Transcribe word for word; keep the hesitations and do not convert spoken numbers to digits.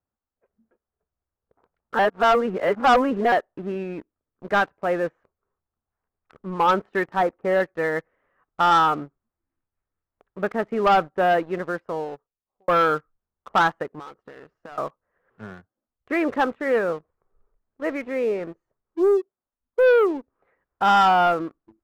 It's about we, it's about we that he got to play this monster type character, um, because he loved the Universal horror classic monsters. So, mm. dream come true. Live your dreams. Woo, woo. Um,